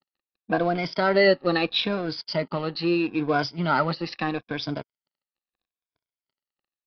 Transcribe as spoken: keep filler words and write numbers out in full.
But when I started, when I chose psychology, it was, you know, I was this kind of person that